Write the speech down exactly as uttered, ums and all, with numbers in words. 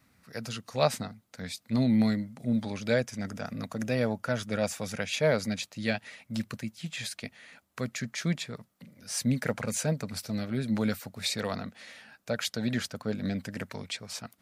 это же классно. То есть, ну, мой ум блуждает иногда, но когда я его каждый раз возвращаю, значит, я гипотетически по чуть-чуть с микропроцентом становлюсь более фокусированным. Так что, видишь, такой элемент игры получился.